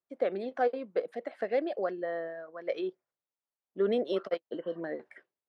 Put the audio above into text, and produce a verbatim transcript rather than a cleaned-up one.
أنتِ تعمليه طيب فاتح في غامق والّا والّا إيه؟ لونين إيه طيب اللي في دماغِك؟